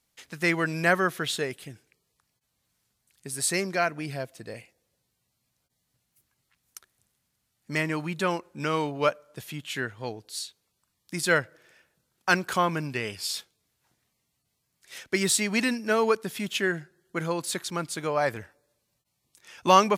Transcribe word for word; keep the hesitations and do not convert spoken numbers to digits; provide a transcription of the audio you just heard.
that they were never forsaken, is the same God we have today. Emmanuel, we don't know what the future holds. These are uncommon days. But you see, we didn't know what the future would hold six months ago either. Long